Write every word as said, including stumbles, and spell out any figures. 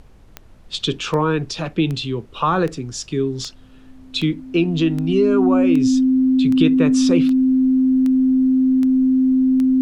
is to try and tap into your piloting skills to engineer ways to get that safety